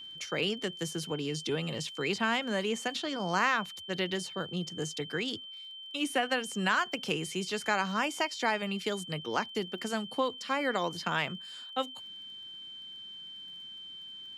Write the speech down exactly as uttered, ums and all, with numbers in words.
trade that this is what he is doing in his free time, and that he essentially laughed that it has hurt me to this degree. He said that it's not the case. He's just got a high sex drive and he feels neglected because I'm, quote, tired all the time. Of